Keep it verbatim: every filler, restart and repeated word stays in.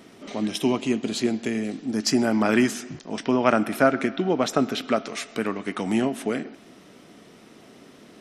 Cuando estuvo aquí el presidente de China en Madrid, os puedo garantizar que tuvo bastantes platos, pero lo que comió fue